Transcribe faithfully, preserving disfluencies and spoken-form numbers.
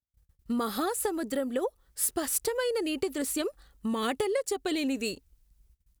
మహాసముద్రంలో స్పష్టమైన నీటి దృశ్యం మాటల్లో చెప్పలేనిది.